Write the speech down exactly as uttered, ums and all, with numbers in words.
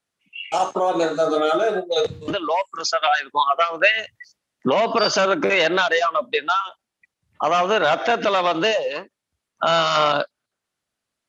சாப்பிடாம இருந்ததுனால உங்களுக்கு வந்து லோ ப்ரெஷர் ஆயிருக்கும். அதாவது லோ ப்ரெஷருக்கு என்ன அடையாளம் அப்படின்னா, அதாவது ரத்தத்துல வந்து ஆஹ்